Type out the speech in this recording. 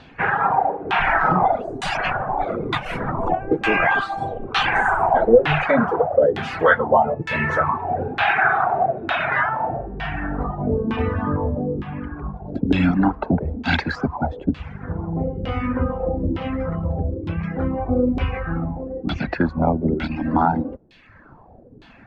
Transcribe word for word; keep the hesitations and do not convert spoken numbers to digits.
I wouldn't came to the place where the wild things are. To be or not to be, that is the question. Whether 'tis nobler in the mind